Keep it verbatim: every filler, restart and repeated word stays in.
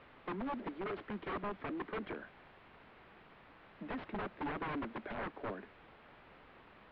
remove the U S B cable from the printer. Disconnect the other end of the power cord.